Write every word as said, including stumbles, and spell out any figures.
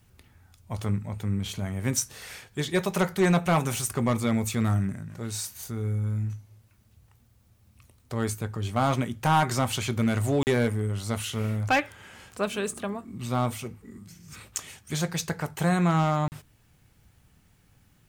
o tym, o tym myślenie. Więc wiesz, ja to traktuję naprawdę wszystko bardzo emocjonalnie. To jest... Yy... To jest jakoś ważne i tak zawsze się denerwuję, wiesz, zawsze... Tak? Zawsze jest trema? Zawsze. Wiesz, jakaś taka trema...